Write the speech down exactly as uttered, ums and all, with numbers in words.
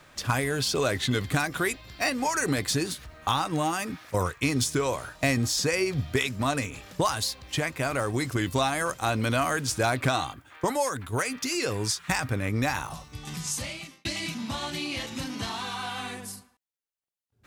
entire selection of concrete and mortar mixes online or in-store and save big money. Plus, check out our weekly flyer on menards dot com for more great deals happening now. Save big money at Menards.